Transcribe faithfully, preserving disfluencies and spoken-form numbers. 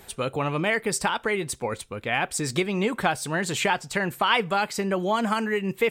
one of America's top-rated sportsbook apps, is giving new customers a shot to turn five bucks into one hundred fifty